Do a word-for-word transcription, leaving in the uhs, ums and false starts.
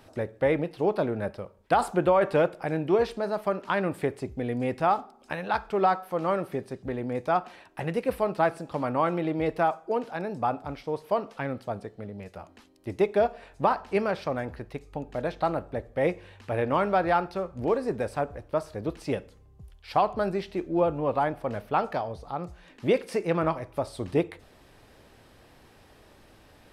Black Bay mit roter Lünette. Das bedeutet einen Durchmesser von einundvierzig Millimeter, einen Lacktollack von neunundvierzig Millimeter, eine Dicke von dreizehn Komma neun Millimeter und einen Bandanstoß von einundzwanzig Millimeter. Die Dicke war immer schon ein Kritikpunkt bei der Standard Black Bay, bei der neuen Variante wurde sie deshalb etwas reduziert. Schaut man sich die Uhr nur rein von der Flanke aus an, wirkt sie immer noch etwas zu dick.